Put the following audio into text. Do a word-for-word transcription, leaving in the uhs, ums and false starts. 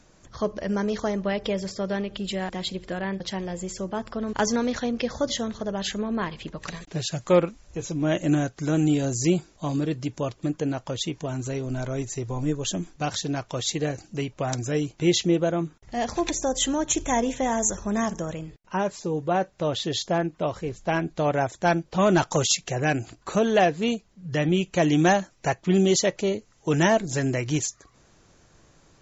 خب ما می‌خوایم با یکی از استادانی که اینجا تشریف دارن چند لحظه صحبت کنم. از اونا می‌خوایم که خودشان خود بر شما معرفی بکنن. تشکر. اسم عنایت الله نیازی، آمر دیپارتمنت نقاشی پوهنځی هنرهای زیبا می باشم. بخش نقاشی را در پوهنځی پیش میبرم. خب استاد، شما چی تعریف از هنر دارین؟ از صحبت تا ششتن تا خیستن تا رفتن تا نقاشی کردن، کل ازی دمی کلمه تکمیل میشه که هنر زندگی است.